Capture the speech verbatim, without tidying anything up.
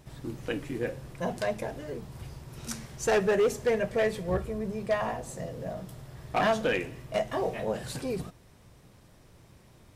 I think you have. I think I do. So, but it's been a pleasure working with you guys, and uh, I'm staying. Oh, well, excuse me.